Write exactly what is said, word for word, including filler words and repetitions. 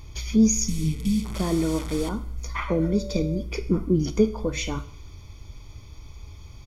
fit son baccalauréat en mécanique où il décrocha